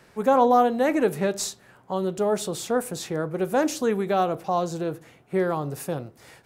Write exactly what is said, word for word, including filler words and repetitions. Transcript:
We got a lot of negative hits on the dorsal surface here, but eventually we got a positive here on the fin.